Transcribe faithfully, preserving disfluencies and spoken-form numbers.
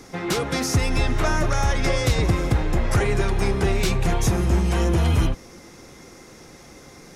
We'll be singing Pariah. Pray that we make it to the end of the